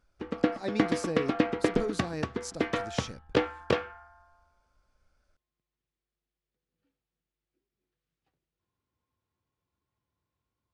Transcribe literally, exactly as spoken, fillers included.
I mean to say, suppose I had stuck to the ship.